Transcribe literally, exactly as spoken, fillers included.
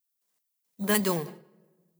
Dindon.